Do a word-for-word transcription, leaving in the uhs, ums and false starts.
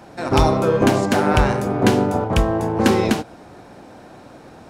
Hollow sky.